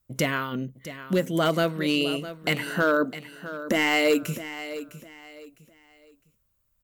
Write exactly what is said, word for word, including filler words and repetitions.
down, down with Lala Ree and her, and her bag, bag, bag,